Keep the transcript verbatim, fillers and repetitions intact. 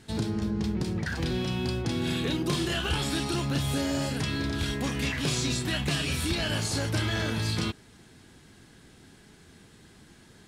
En donde habrás de tropezar, porque quisiste acariciar a Satanás.